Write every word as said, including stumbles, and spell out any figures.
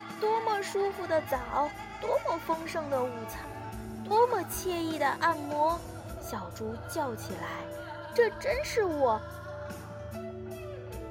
多么舒服的澡，多么丰盛的午餐，多么惬意的按摩！小猪叫起来，这真是我